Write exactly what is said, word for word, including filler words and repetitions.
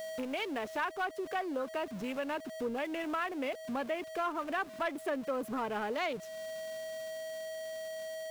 इन्हें नशा क चुकल लोकक जीवनक पुनर्निर्माण में मदद क हमरा बड़ संतोष भ रहल अछि।